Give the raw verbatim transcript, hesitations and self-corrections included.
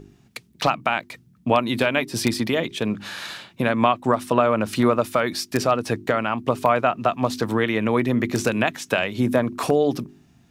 clap back, why don't you donate to C C D H? And, you know, Mark Ruffalo and a few other folks decided to go and amplify that. That must have really annoyed him, because the next day he then called